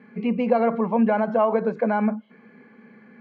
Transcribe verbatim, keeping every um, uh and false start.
A T P का अगर full form जानना चाहोगे तो इसका नाम